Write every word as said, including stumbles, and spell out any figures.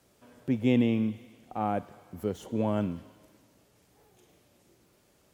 beginning at verse one.